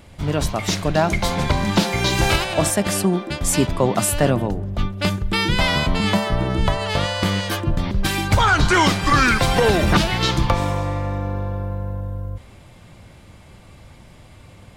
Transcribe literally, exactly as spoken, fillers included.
Miroslav Škoda o sexu s Jitkou Asterovou. One, two, three, four.